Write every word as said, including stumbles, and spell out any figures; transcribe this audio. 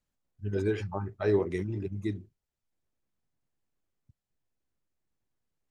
Visualization، ايوه جميل جميل جدا.